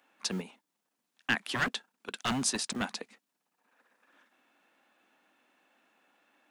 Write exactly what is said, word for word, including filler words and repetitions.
to me. Accurate, but unsystematic.